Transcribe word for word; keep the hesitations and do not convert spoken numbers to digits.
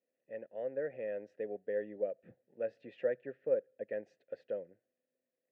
and on their hands they will bear you up, lest you strike your foot against a stone.